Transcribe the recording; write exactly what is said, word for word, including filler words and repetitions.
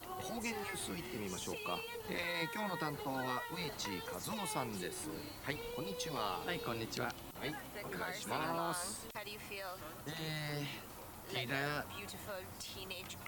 方言ニュースいってみましょうか。えー、今日の担当は植地和夫さんです。はい、こんにちは。はい、こんにちは。はい、お願いします。えー、il a